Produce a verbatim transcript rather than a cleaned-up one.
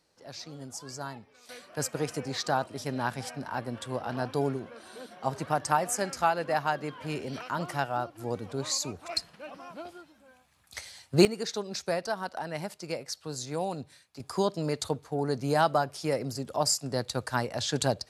erschienen zu sein. Das berichtet die staatliche Nachrichtenagentur Anadolu. Auch die Parteizentrale der H D P in Ankara wurde durchsucht. Wenige Stunden später hat eine heftige Explosion die Kurdenmetropole Diyarbakir im Südosten der Türkei erschüttert.